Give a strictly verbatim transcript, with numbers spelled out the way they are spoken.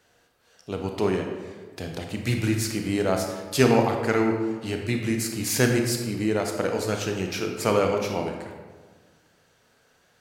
Lebo to je ten taký biblický výraz. Telo a krv je biblický, semický výraz pre označenie č- celého človeka.